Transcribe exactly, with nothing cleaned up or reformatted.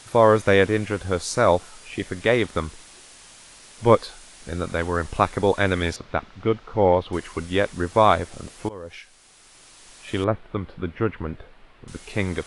As far as they had injured herself, she forgave them. But, in that they were implacable enemies of that good cause which would yet revive and flourish, she left them to the judgment of the King of